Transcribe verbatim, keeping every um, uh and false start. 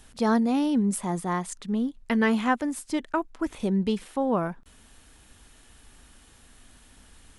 John Ames has asked me, and I haven't stood up with him before.